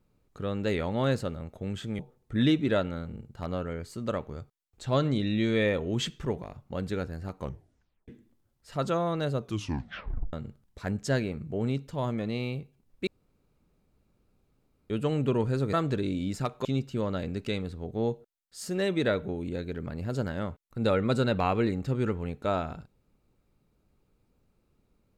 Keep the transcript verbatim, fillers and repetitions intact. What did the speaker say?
그런데 영어에서는 공식용 believe이라는 단어를 쓰더라고요. 전 인류의 오십 퍼센트가 먼지가 된 사건. 사전에서 뜻을 반짝임, 모니터 화면이 삑 요 정도로 해석해. 사람들이 이 사건 인피니티 워나 엔드게임에서 보고 스냅이라고 이야기를 많이 하잖아요. 근데 얼마 전에 마블 인터뷰를 보니까